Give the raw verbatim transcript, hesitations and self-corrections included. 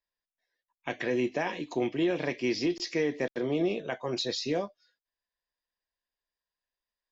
Acreditar i complir els requisits que determini la concessió